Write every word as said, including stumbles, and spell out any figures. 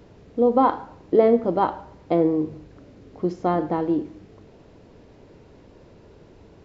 Jokbal Lamb Kebabs and Quesadillas